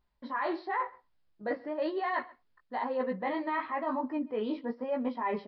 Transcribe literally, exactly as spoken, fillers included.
مش عايشة، بس هي، لا هي بتبان انها حاجة ممكن تعيش بس هي مش عايشة.